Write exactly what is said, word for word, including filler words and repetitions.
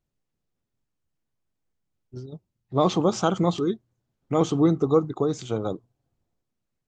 بالظبط. ناقصه، بس عارف ناقصه ايه؟ ناقصه بوينت جارد كويس يشغله.